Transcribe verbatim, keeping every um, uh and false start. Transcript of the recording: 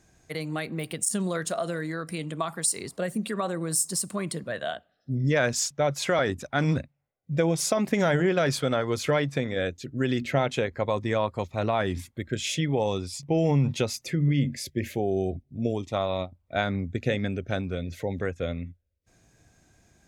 might make it similar to other European democracies. But I think your mother was disappointed by that. Yes, that's right. And there was something I realized when I was writing it, really tragic about the arc of her life, because she was born just two weeks before Malta um, became independent from Britain.